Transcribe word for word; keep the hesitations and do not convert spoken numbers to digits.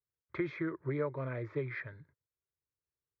tissue reorganization,